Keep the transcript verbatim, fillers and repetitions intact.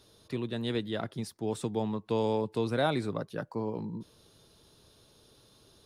tí ľudia nevedia, akým spôsobom to, to zrealizovať. Ako...